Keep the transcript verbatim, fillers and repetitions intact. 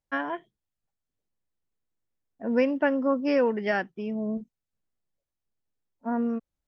हाँ, बिन पंखों के उड़ जाती हूँ।